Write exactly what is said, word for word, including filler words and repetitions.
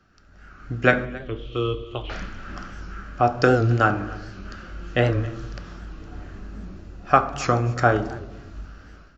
black pepper pork, butter naan, and Har Cheong Gai.